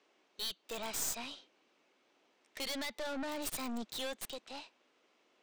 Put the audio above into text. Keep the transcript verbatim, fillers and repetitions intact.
いってらっしゃい。車とおまわりさんに気をつけて。